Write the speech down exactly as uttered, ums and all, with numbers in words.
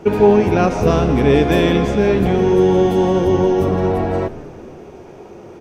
cuerpo y la sangre del Señor.